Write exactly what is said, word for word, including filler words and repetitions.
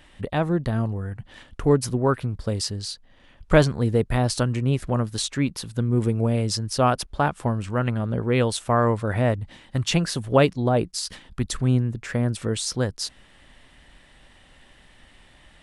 ever downward, towards the working places. Presently they passed underneath one of the streets of the moving ways and saw its platforms running on their rails far overhead, and chinks of white lights between the transverse slits.